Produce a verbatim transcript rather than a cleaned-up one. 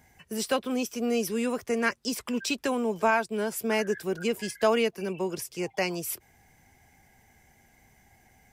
защото наистина извоювахте една изключително важна, смея да твърдя, в историята на българския тенис